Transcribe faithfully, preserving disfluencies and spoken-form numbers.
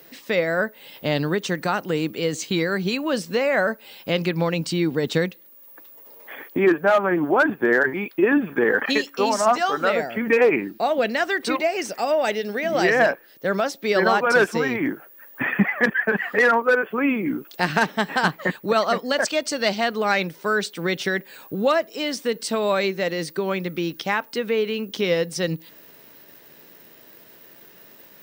Fair, and Richard Gottlieb is here. He was there, and good morning to you, Richard. He is not only was there, he is there. He, it's going on for another there. two days. Oh, another two so, days? Oh, I didn't realize yes. that. There must be a they lot to see. They don't let us leave. They don't let us leave. Well, uh, let's get to the headline first, Richard. What is the toy that is going to be captivating kids and